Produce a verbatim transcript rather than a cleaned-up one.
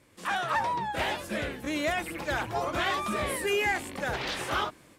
Fiesta! Siesta!